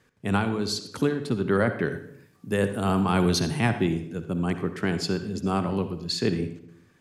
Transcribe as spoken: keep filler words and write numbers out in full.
And I was clear to the director that um, I was unhappy that the microtransit is not all over the city.